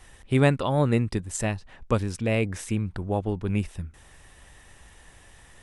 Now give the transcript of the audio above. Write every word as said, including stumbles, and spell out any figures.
He went on into the set, but his legs seemed to wobble beneath him.